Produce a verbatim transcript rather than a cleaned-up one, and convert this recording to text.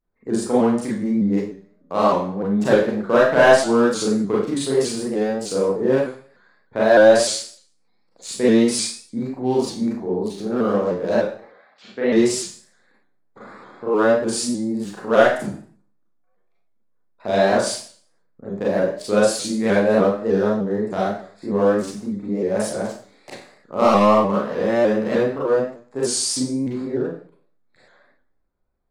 is going to be um, when you type in correct password, so you put two spaces again. So if pass space equals equals, do it in a row like that, space parentheses correct pass, like that. So that's, so you have that up there on the very top. So you already see D P A S F. Um, and, and parentheses here.